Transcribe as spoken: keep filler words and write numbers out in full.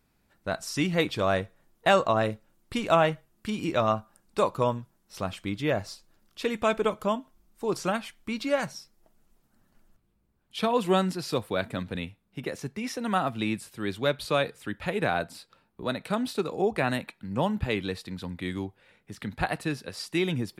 That's C-H-I-L-I-P-I-P-E-R dot com slash B-G-S. chilipiper.com forward slash B-G-S. Charles runs a software company. He gets a decent amount of leads through his website through paid ads, but when it comes to the organic, non-paid listings on Google, his competitors are stealing his